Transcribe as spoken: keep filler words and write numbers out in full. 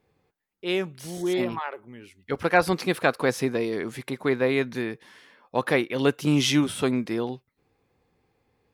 É bué amargo mesmo. Eu por acaso não tinha ficado com essa ideia. Eu fiquei com a ideia de, ok, ele atingiu o sonho dele,